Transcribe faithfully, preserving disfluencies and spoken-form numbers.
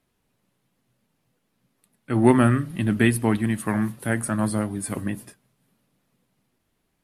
A woman in a baseball uniform tags another with her mitt.